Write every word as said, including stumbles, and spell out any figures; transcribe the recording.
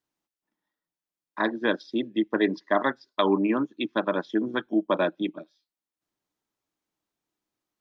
Ha exercit diferents càrrecs a unions i federacions de cooperatives.